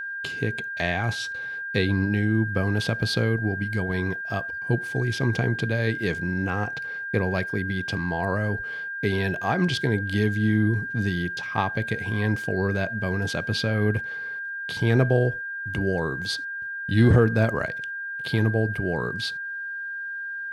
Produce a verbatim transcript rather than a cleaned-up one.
kick ass. A new bonus episode will be going up hopefully sometime today. If not, it'll likely be tomorrow. And I'm just going to give you the topic at hand for that bonus episode. Cannibal dwarves. You heard that right. Cannibal dwarves.